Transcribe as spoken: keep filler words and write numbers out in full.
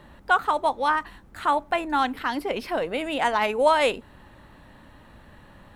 ก็เขาบอกว่าเขาไปนอนค้างเฉยๆไม่มีอะไรเว้ย